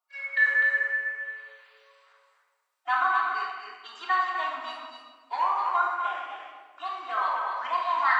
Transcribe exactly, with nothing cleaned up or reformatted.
まもなく一番線に大本線天領浦山